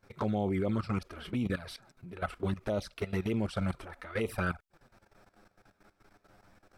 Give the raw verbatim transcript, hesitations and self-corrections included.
de cómo vivamos nuestras vidas, de las vueltas que le demos a nuestra cabeza.